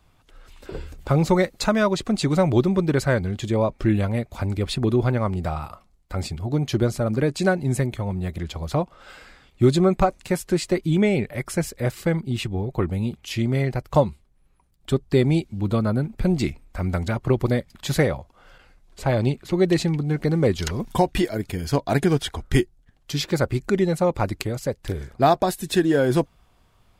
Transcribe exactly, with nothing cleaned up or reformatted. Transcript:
방송에 참여하고 싶은 지구상 모든 분들의 사연을 주제와 분량에 관계없이 모두 환영합니다. 당신 혹은 주변 사람들의 진한 인생 경험 이야기를 적어서 요즘은 팟캐스트 시대 이메일 엑스에스에프엠 이십오 골뱅이 지메일 닷컴 조땜이 묻어나는 편지 담당자 앞으로 보내주세요. 사연이 소개되신 분들께는 매주 커피 아르케에서 아르케 더치 커피, 주식회사 빅그린에서 바디케어 세트, 라파스티체리아에서